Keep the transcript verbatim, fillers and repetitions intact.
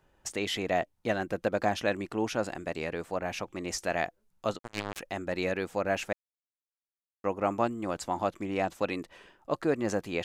Tésére jelentette be Kásler Miklós, az emberi erőforrások minisztere. Az uniós emberi erőforrás programban nyolcvanhat milliárd forint, a környezeti és